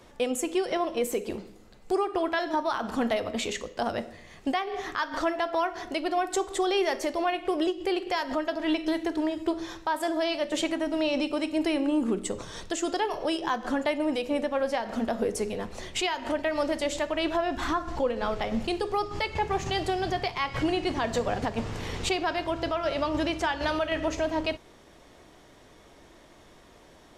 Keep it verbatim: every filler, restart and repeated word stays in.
MCQ এবং SAQ পুরো total ভাবো আধ ঘন্টায় আমাকে শেষ করতে হবে। দেন আধ ঘন্টা পর দেখবে তোমার চোখ চলেই যাচ্ছে, তোমার একটু লিখতে লিখতে আধ ঘন্টা ধরে লিখতে লিখতে তুমি একটু পাজল হয়ে গেছো, সেক্ষেত্রে তুমি এদিক ওদিক কিন্তু এমনিই ঘুরছো। তো সুতরাং ওই আধ ঘন্টায় তুমি দেখে নিতে পারো যে আধ ঘন্টা হয়েছে কিনা, সেই আধ ঘন্টার মধ্যে চেষ্টা করে এইভাবে ভাগ করে নাও টাইম, কিন্তু প্রত্যেকটা প্রশ্নের জন্য যাতে এক মিনিটই ধার্য করা থাকে সেইভাবে করতে পারো। এবং যদি চার নম্বরের প্রশ্ন থাকে